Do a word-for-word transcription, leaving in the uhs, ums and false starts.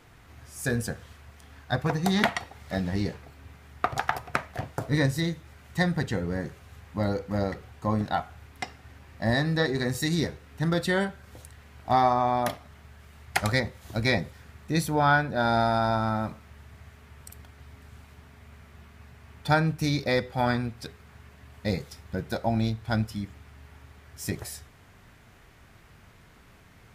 sensor. I put it here and here. You can see temperature will, will, will going up. And uh, you can see here, temperature, uh, okay, again, this one, uh, twenty-eight point eight, but only twenty-six.